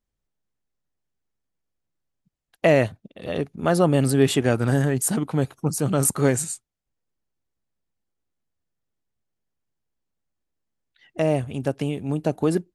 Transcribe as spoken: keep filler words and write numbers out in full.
É, é mais ou menos investigado, né? A gente sabe como é que funcionam as coisas. É, ainda tem muita coisa.